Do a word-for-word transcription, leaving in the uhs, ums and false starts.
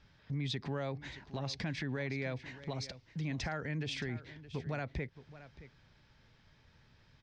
Music Row, lost country radio, lost the entire industry. But what I picked